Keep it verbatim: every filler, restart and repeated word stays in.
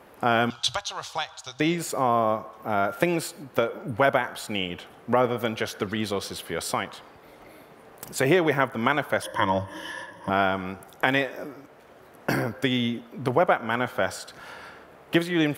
Um, to better reflect that these are uh, things that web apps need, rather than just the resources for your site. So here we have the manifest panel. Um, and it, the, the web app manifest gives you